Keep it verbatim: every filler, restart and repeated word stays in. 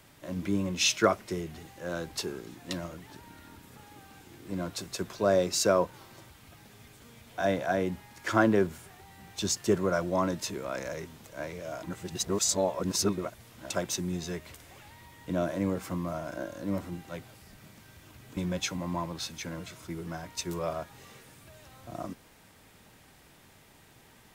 and being instructed uh, to, you know, you know, to, to play. So I, I kind of just did what I wanted to. I, I, I uh, saw types of music, you know, anywhere from uh, anywhere from like me, Mitchell, my mom would listen to Joni Mitchell, Fleetwood Mac, to uh, um,